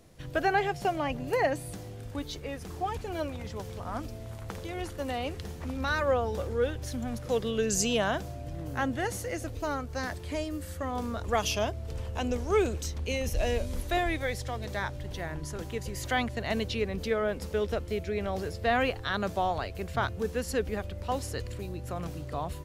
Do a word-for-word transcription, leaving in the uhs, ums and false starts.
But then I have some like this, which is quite an unusual plant. Here is the name, marrow root, sometimes called luzia. And this is a plant that came from Russia, and the root is a very, very strong adaptogen. So it gives you strength and energy and endurance, builds up the adrenals. It's very anabolic. In fact, with this herb, you have to pulse it three weeks on, a week off.